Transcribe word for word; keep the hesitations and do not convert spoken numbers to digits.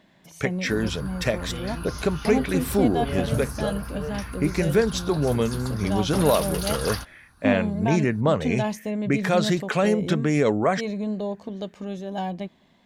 pictures and text that completely fooled his victim. He convinced the woman he was in love with her and needed money because he claimed to be a Russian.